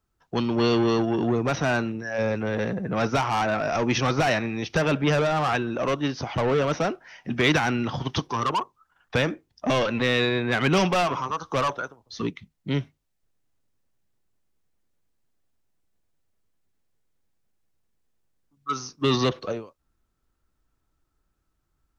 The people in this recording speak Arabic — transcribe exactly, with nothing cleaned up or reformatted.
ون- و- و- ومثلا آه، ن- نوزعها على، او مش نوزعها يعني، نشتغل بيها بقى مع الاراضي الصحراويه مثلا البعيده عن خطوط الكهرباء. فاهم؟ اه ن- نعمل لهم بقى محطات الكهرباء بتاعتهم الخاصه بيك. مم. بز- بالظبط ايوه.